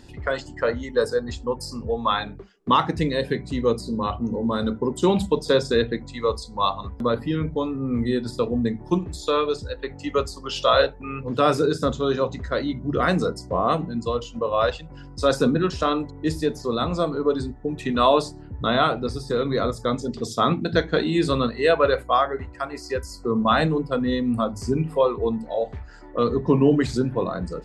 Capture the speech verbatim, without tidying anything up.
Wie kann ich die K I letztendlich nutzen, um mein Marketing effektiver zu machen, um meine Produktionsprozesse effektiver zu machen. Bei vielen Kunden geht es darum, den Kundenservice effektiver zu gestalten. Und da ist natürlich auch die K I gut einsetzbar in solchen Bereichen. Das heißt, der Mittelstand ist jetzt so langsam über diesen Punkt hinaus, naja, das ist ja irgendwie alles ganz interessant mit der K I, sondern eher bei der Frage, wie kann ich es jetzt für mein Unternehmen halt sinnvoll und auch äh, ökonomisch sinnvoll einsetzen.